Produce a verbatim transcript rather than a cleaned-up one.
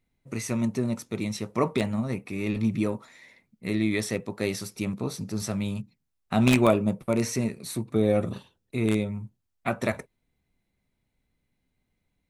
precisamente de una experiencia propia, ¿no? De que él vivió, él vivió esa época y esos tiempos. Entonces a mí, a mí igual me parece súper eh, atractivo